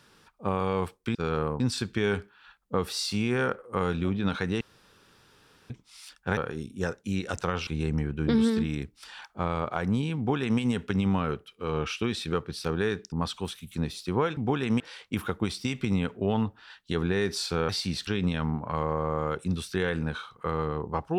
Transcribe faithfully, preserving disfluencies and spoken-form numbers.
В принципе, все люди, находящиеся и отражения, я имею в виду индустрии, mm-hmm. они более-менее понимают, что из себя представляет Московский кинофестиваль, более-менее и в какой степени он является решением индустриальных вопросов.